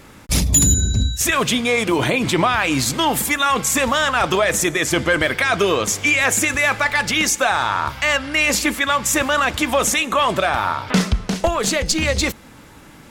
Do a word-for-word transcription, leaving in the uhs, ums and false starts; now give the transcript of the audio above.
Seu dinheiro rende mais no final de semana do S D Supermercados e S D Atacadista. É neste final de semana que você encontra. Hoje é dia de